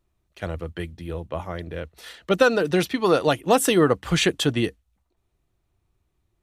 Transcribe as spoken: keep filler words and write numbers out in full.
kind of a big deal behind it. But then there's people that, like, let's say you were to push it to the